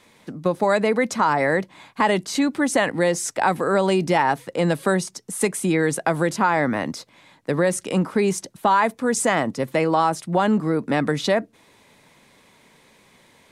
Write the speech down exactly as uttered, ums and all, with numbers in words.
before they retired had a two percent risk of early death in the first six years of retirement. The risk increased five percent if they lost one group membership.